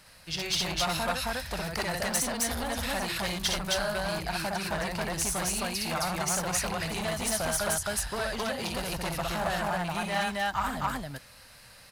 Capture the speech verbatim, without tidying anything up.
جيش البحر كانت أمس من الحريقين شباب أحد مراكب الصيد في عام صباح مدينة صفاقس وإجلاء كافة البحر العاملين على علم